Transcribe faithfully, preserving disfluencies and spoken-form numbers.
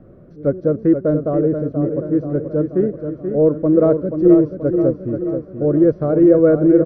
structure थी, पैंतालीस इसमें पक्की स्ट्रक्चर थी और पंद्रह कच्ची स्ट्रक्चर थी और ये सारी अवैध